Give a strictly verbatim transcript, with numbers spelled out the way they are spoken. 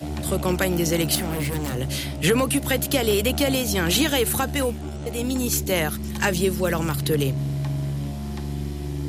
campagne des élections régionales. Je m'occuperai de Calais et des Calaisiens. J'irai frapper aux p*** des ministères. Aviez-vous à leur marteler ?